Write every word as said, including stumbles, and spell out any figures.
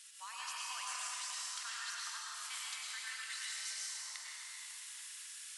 Why is the voice sometimes not fit for use?